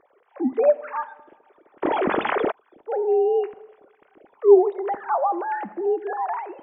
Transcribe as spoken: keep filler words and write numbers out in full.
วันนี้รู้ใช่ไหมคะว่ามาที่นี่คืออะไร